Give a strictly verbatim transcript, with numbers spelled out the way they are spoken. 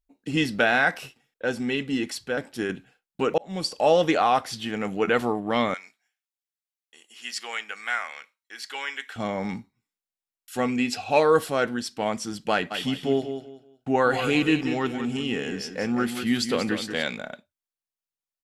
he's back as maybe expected, but almost all the oxygen of whatever run he's going to mount is going to come from these horrified responses by people who are hated more than he is and refuse to understand that.